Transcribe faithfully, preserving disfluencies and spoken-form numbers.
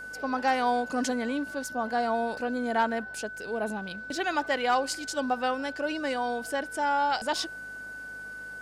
Wspomagają krążenie limfy, wspomagają chronienie rany przed urazami. Bierzemy materiał, śliczną bawełnę, kroimy ją w serca, zaszypujemy